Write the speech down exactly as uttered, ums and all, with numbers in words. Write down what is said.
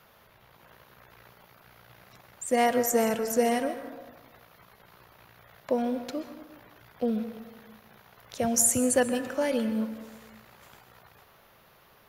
zero zero zero ponto um, que é um cinza bem clarinho.